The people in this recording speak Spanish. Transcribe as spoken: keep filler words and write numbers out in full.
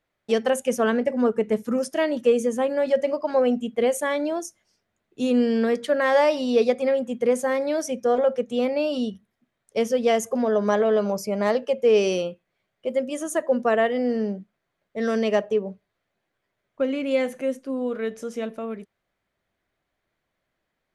y otras que solamente como que te frustran y que dices, ay no, yo tengo como veintitrés años y no he hecho nada y ella tiene veintitrés años y todo lo que tiene y eso ya es como lo malo, lo emocional, que te, que te empiezas a comparar en, en lo negativo. ¿Cuál dirías que es tu red social favorita?